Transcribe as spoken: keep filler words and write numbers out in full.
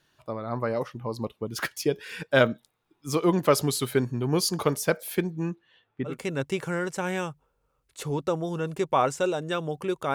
aber da haben wir ja auch schon tausendmal drüber diskutiert. Ähm, so irgendwas musst du finden. Du musst ein Konzept finden, wie du... खे नथी खणण चाहियां, छो त मूं हुननि खे पार्सल अञा मोकिलियो कान्हे।